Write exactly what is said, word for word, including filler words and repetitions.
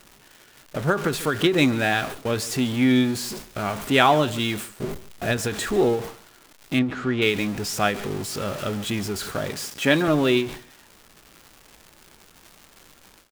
The purpose for getting that was to use uh, theology as a tool in creating disciples uh, of Jesus Christ. Generally,